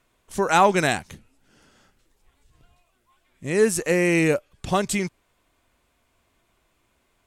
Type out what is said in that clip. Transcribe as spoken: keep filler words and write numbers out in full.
for Algonac is a punting